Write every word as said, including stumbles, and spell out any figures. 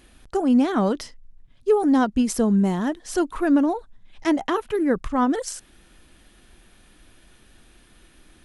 Going out? You will not be so mad, so criminal, and after your promise?